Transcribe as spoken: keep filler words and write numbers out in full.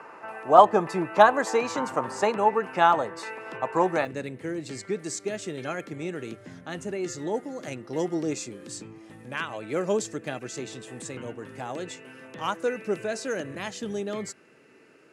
Welcome to Conversations from Saint Norbert College, a program that encourages good discussion in our community on today's local and global issues. Now, your host for Conversations from Saint Norbert College, author, professor, and nationally known